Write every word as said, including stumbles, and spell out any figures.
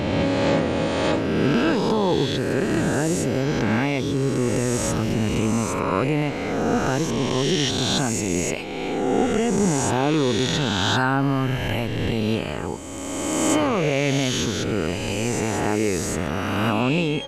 Amor,